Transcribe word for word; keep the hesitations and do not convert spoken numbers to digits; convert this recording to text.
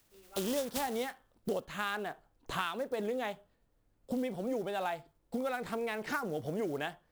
เรื่องแค่นี้ตรวจทานน่ะถามไม่เป็นหรือไงคุณมีผมอยู่เป็นอะไรคุณกำลังทำงานข้ามหัวผมอยู่นะ